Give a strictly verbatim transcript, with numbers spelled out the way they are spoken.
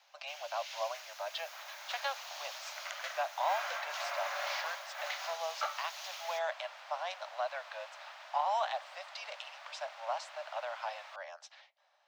A game without blowing your budget? Check out Quince. They've got all the good stuff, shirts and pillows, activewear, and fine leather goods, all at fifty to eighty percent less than other high-end brands.